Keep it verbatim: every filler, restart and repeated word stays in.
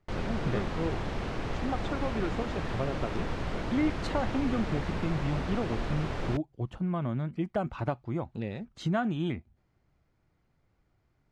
네. 그 천막 철거비를 서울시가 다 받았다고요? 일 차 행정 공식된 비용 일억 오천만 원은 일단 받았고요. 네. 지난 이 일